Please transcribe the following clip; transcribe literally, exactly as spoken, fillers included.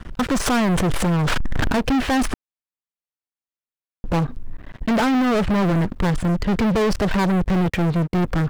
of the science itself, I confess and I know of no one at present who can boast of having penetrated deeper.